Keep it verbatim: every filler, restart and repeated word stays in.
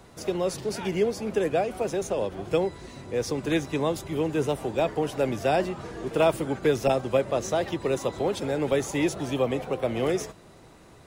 Que nós conseguiríamos entregar e fazer essa obra. Então, é, são treze quilômetros que vão desafogar a Ponte da Amizade. O tráfego pesado vai passar aqui por essa ponte, né? Não vai ser exclusivamente para caminhões.